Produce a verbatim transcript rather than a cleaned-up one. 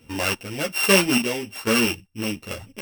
Mike, and let's say we don't trade Luka.